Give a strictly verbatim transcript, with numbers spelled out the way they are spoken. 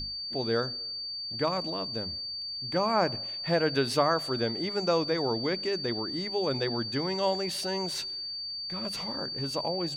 people there, God loved them. God had a desire for them. Even though they were wicked, they were evil, and they were doing all these things, God's heart has always